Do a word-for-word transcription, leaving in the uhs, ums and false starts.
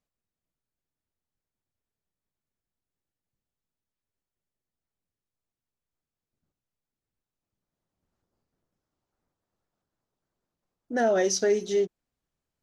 Não, é isso aí de